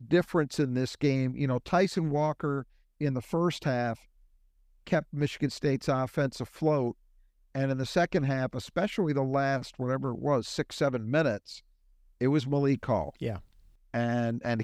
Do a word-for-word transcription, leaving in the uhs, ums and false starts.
difference in this game. You know, Tyson Walker in the first half kept Michigan State's offense afloat. And in the second half, especially the last, whatever it was, six, seven minutes, it was Malik Hall. Yeah. And and